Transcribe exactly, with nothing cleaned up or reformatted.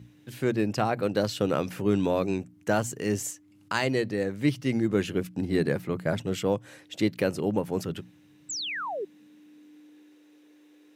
für den Tag und das schon am frühen Morgen. Das ist eine der wichtigen Überschriften hier der Flo Kerschner Show. Steht ganz oben auf unserer